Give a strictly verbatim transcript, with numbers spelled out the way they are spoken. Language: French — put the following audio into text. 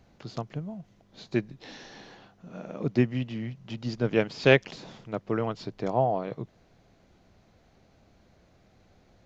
tout simplement. C'était euh, au début du, du dix-neuvième siècle, Napoléon, et cetera.